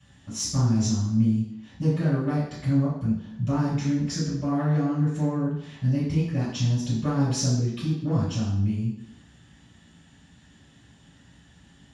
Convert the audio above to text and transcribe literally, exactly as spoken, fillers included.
Spies on me. They've got a right to come up and buy drinks at the bar yonder for'ard, and they take that chance to bribe somebody to keep watch on me.